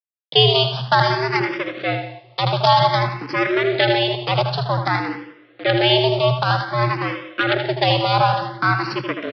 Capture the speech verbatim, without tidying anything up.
ഈ പറയുന്നതനുസരിച്ച് അധികാരികൾ ജർമ്മൻ ഡൊമൈൻ അടച്ചുപൂട്ടാനും ഡൊമൈനിന്റെ പാസ്വേഡുകൾ അവർക്ക് കൈമാറാനും ആവശ്യപ്പെട്ടു.